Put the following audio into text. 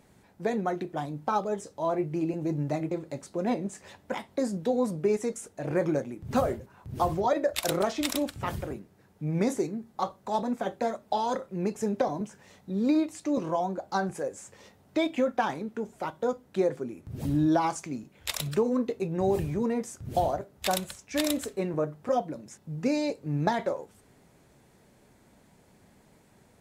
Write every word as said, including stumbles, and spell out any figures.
When multiplying powers or dealing with negative exponents, practice those basics regularly. Third, avoid rushing through factoring. Missing a common factor or mixing terms leads to wrong answers. Take your time to factor carefully. Lastly, don't ignore units or constraints in word problems. They matter.